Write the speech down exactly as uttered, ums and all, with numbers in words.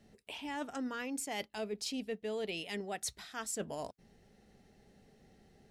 have a mindset of achievability and what's possible.